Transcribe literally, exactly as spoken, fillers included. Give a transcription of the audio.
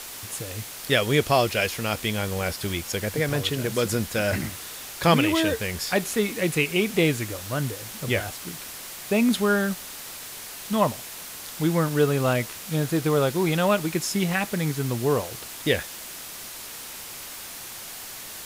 I'd say. Yeah, we apologize for not being on the last two weeks. Like I think I, I mentioned, it wasn't a combination we were, of things. I'd say I'd say eight days ago, Monday of yeah. last week, things were normal. We weren't really like, you know, they were like, oh, you know what? We could see happenings in the world. Yeah.